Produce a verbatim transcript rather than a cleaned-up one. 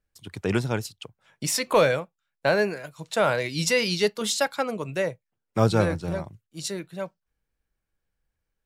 좋겠다 이런 생각을 했었죠. 있을 거예요. 나는 걱정 안 해. 이제 이제 또 시작하는 건데. 맞아요, 맞아요. 그냥 이제 그냥